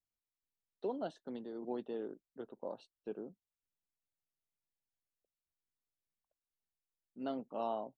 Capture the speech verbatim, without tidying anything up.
どんな仕組みで動いてるとかは知ってる？なんか、